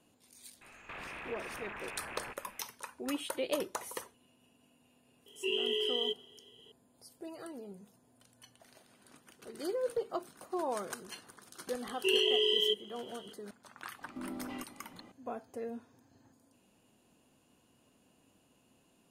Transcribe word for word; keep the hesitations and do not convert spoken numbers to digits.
What should I put? Wish the eggs. Cilantro. Spring onion. A little bit of corn. You don't have to add this if you don't want to. Butter.